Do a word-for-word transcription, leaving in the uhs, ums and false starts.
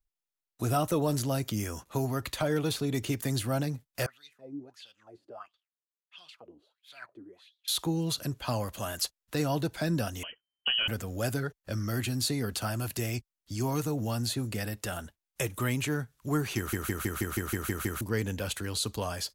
Without the ones like you, who work tirelessly to keep things running, everything would suddenly stop. Hospitals, factories, schools, and power plants, they all depend on you. No matter the weather, emergency, or time of day, you're the ones who get it done. At Grainger, we're here, here, here, here, here, here, here, here, here. Great industrial supplies.